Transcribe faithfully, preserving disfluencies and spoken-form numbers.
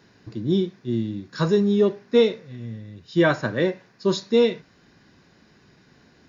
時に風によって冷やされ、そして